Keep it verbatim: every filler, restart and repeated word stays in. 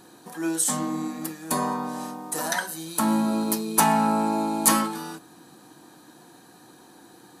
sur ta vie.